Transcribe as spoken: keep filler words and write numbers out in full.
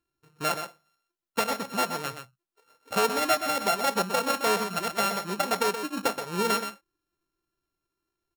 นะจะรับผิดชอบยังไงผมไม่ได้คาดหวังว่าผมจะไม่เจอสถานการณ์แบบนี้ต้องมาเจอจิ้งจกอย่างนี้นะ